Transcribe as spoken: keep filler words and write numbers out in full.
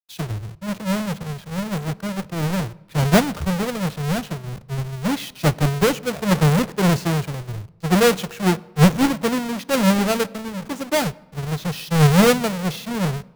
什么？为什么什么什么מבוקר ותהייה? כשאדם מתחבר לנשמה שלו, הוא מרגיש שהקדוש ברוך הוא מחזיק את הניסיון של אדם. זאת אומרת שכשהוא מביא לפנים להשתל, הוא נראה לפנים, וזה בא. בגלל ששניהם מרגישים